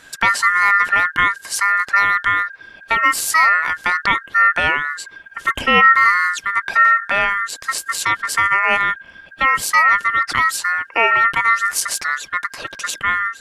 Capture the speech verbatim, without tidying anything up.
especially on the roadway to Santa Clarita, and the sun of the opening berries, of the cool breeze with the pulling berries kiss the surface of the water, and the sun of the rejoicing of older brothers and sisters with the cactus grows.